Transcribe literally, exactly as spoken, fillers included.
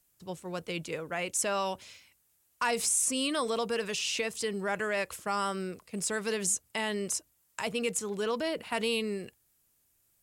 for what they do, right? So I've seen a little bit of a shift in rhetoric from conservatives, and I think it's a little bit heading